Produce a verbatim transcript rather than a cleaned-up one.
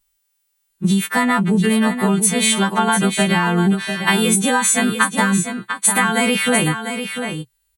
Dívka na bublinokolce šlapala do pedálu a jezdila sem a tam, stále rychleji.